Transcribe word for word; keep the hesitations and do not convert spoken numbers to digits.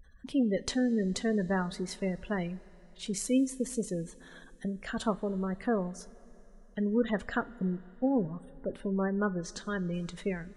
Thinking that turn and turn about is fair play, she seized the scissors and cut off one of my curls, and would have cut them all off but for my mother's timely interference.